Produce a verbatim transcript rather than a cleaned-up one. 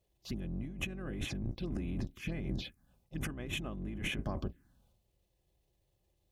a new generation to lead change. Information on leadership opportunities